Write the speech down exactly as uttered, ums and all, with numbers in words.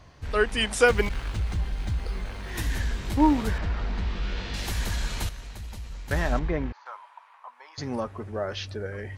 thirteen seven. Whew. Man, I'm getting some amazing luck with Rush today.